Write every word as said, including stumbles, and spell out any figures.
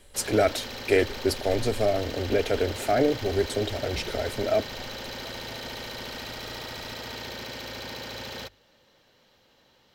ist glatt, gelb bis bronzefarben und blättert in feinen horizontalen Streifen ab.